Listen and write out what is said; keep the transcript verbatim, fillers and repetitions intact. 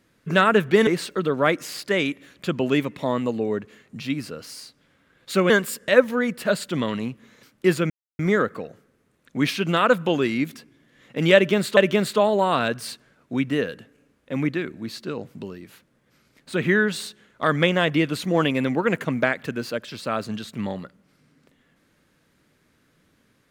not have been or the right state to believe upon the Lord Jesus. So hence, every testimony is a miracle. We should not have believed, and yet against, against all odds, we did. And we do. We still believe. So here's our main idea this morning, and then we're going to come back to this exercise in just a moment.